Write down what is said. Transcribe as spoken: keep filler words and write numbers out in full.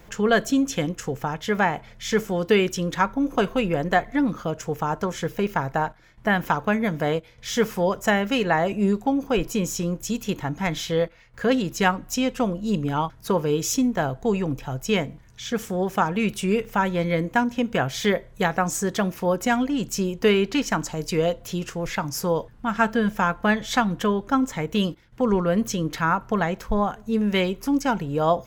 除了金钱处罚之外，市府对警察工会会员的任何处罚都是非法的。但法官认为，市府在未来与工会进行集体谈判时，可以将接种疫苗作为新的雇佣条件。市府法律局发言人当天表示，亚当斯政府将立即对这项裁决提出上诉。曼哈顿法官上周刚裁定，布鲁伦警察布莱托因为宗教理由